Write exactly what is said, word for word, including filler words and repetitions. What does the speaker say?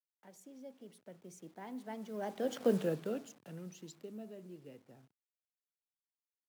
Els sis equips participants van jugar tots contra tots en un sistema de lligueta.